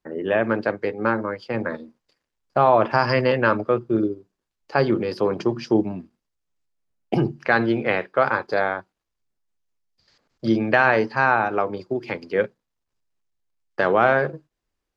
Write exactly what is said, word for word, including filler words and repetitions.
และมันจำเป็นมากน้อยแค่ไหนก็ถ้าให้แนะนำก็คือถ้าอยู่ในโซนชุกชุม การยิงแอดก็อาจจะยิงได้ถ้าเรามีคู่แข่งเยอะ แต่ว่า